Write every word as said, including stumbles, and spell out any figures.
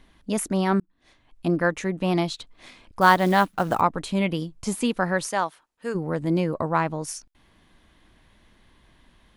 "Yes, ma'am," and Gertrude vanished, glad enough of the opportunity to see for herself who were the new arrivals.